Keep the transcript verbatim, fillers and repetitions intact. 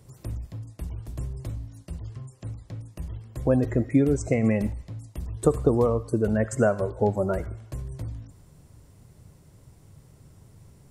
When the computers came in, took the world to the next level overnight.